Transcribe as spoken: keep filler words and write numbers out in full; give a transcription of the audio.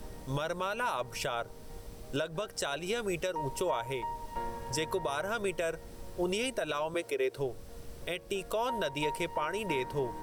मरमाला आबशार लॻभॻि चालीह मीटर ऊचो आहे जेको ॿारहं मीटर उन्हीअ तलाउ में किरे थो ऐं टीकॉन नदीअ खे पाणी ॾिए थो।